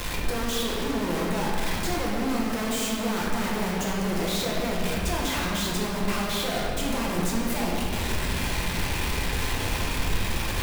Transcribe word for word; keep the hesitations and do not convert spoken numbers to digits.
都是不能的。这个运动都需要大量专业的设备、较长时间的拍摄、巨大的经费。